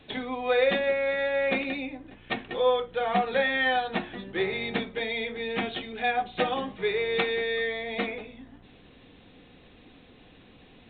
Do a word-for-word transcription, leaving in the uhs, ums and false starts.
to wait. Oh, darling, baby, baby, that you have some faith.